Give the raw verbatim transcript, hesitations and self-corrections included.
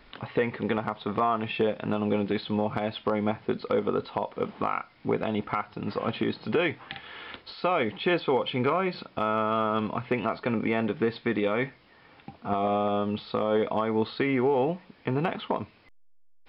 I think I'm going to have to varnish it, and then I'm going to do some more hairspray methods over the top of that with any patterns that I choose to do. So, cheers for watching, guys. Um, I think that's going to be the end of this video. Um, so I will see you all in the next one.